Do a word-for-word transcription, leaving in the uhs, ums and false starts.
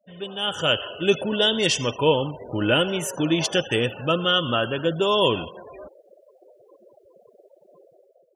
בנחת, לכולם יש מקום, כולם יזכו להשתתף במעמד הגדול.